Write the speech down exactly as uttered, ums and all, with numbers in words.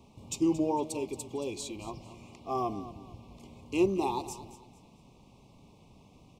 two more will take its place, you know. Um, in that,